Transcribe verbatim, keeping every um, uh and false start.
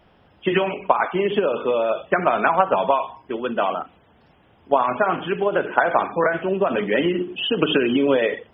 其中法新社和香港南华早报就问到了，网上直播的采访突然中断的原因是不是因为